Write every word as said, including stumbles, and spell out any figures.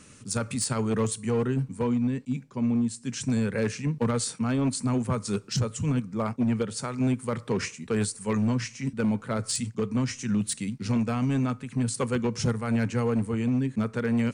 zapisały rozbiory, wojny i komunistyczny reżim oraz mając na uwadze szacunek dla uniwersalnych wartości, to jest wolności, demokracji, godności ludzkiej, żądamy natychmiastowego przerwania działań wojennych na terenie